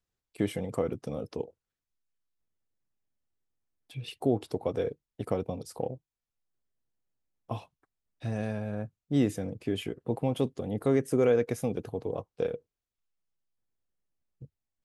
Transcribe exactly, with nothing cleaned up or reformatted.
九州に帰るってなると。じゃあ飛行機とかで行かれたんですか？あ、へえ、いいですよね、九州。僕もちょっとにかげつぐらいだけ住んでたことがあって、